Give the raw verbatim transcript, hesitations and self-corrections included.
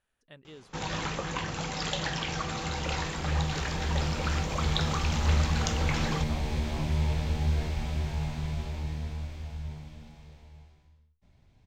And is.